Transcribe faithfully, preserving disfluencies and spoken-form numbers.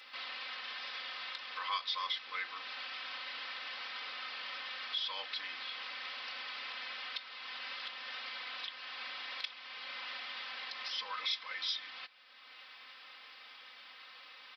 for hot sauce flavor. Salty. Sort of spicy.